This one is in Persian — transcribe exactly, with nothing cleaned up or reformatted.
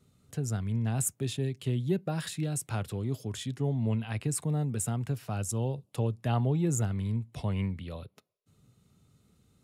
زمین نصب بشه که یه بخشی از پرتوهای خورشید رو منعکس کنن به سمت فضا تا دمای زمین پایین بیاد.